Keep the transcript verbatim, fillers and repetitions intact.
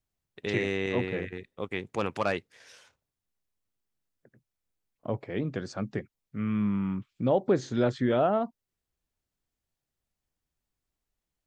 Sí, ok, Eh, ok, bueno, por ahí. ok, interesante. Mm, no, pues la ciudad,